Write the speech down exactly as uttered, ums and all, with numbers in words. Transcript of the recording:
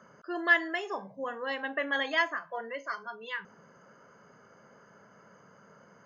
คือมันไม่สมควรเว้ยมันเป็นมารยาทสากลด้วยซ้ำอะเมี่ยง